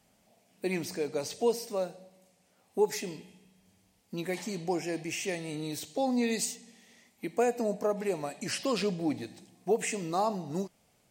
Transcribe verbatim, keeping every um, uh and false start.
римское господство. В общем, никакие Божьи обещания не исполнились, и поэтому проблема. И что же будет? В общем, нам нужно